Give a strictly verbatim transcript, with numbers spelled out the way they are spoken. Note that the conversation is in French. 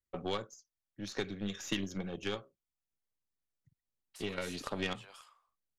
la boîte jusqu'à devenir sales manager. Et euh, j'ai travaillé un...